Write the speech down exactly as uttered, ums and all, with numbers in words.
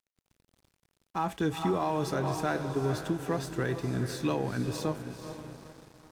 After a few hours I decided it was too frustrating and slow, and the soft